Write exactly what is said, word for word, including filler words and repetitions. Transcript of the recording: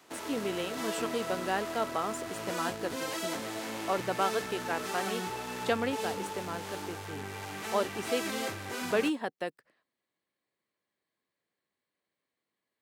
اس کی ملیں مشرقی بنگال کا بانس استعمال کرتی تھیں اور دباغت کے کارخانے چمڑے کا استعمال کرتے تھے اور اسے بھی بڑی حد تک